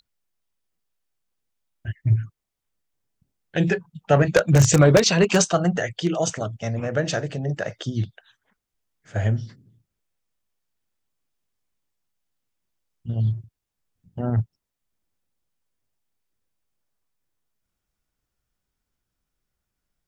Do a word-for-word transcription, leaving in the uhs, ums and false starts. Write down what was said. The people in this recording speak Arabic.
انت طب انت بس ما يبانش عليك يا اسطى ان انت اكيل اصلا، يعني ما يبانش عليك ان انت اكيل. فاهم؟ مم. مم.